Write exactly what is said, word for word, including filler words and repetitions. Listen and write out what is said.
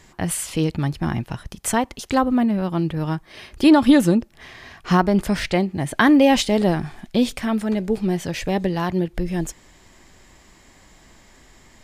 Es fehlt manchmal einfach die Zeit. Ich glaube, meine Hörerinnen und Hörer, die noch hier sind, haben Verständnis. An der Stelle, ich kam von der Buchmesse schwer beladen mit Büchern